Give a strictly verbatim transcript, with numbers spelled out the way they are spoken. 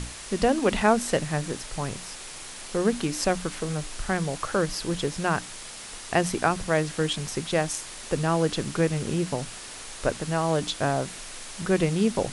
The Dunwood House set has its points, but Ricky suffered from the primal curse, which is not, as the Authorized Version suggests, the knowledge of good and evil, but the knowledge of good and evil.